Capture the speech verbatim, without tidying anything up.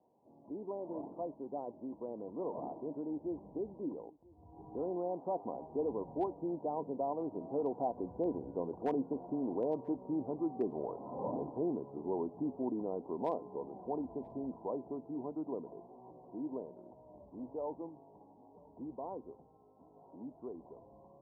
Steve Landers Chrysler Dodge Jeep Ram in Little Rock introduces Big Deals. During Ram Truck Month, get over fourteen thousand dollars in total package savings on the twenty sixteen Ram fifteen hundred Bighorn and payments as low as two hundred forty-nine dollars per month on the twenty sixteen Chrysler two hundred Limited. Steve Landers. He sells them, he buys them, he trades them.